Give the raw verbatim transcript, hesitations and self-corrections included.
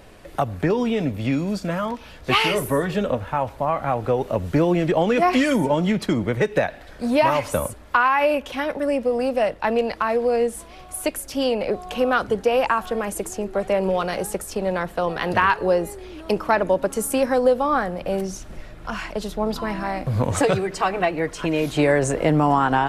A billion views now? That's yes. your version of how far I'll go? A billion views? Only a yes. few on YouTube have hit that yes. milestone. I can't really believe it. I mean, I was sixteen. It came out the day after my sixteenth birthday, and Moana is sixteen in our film, and that was incredible. But to see her live on is, uh, it just warms my heart. So you were talking about your teenage years in Moana.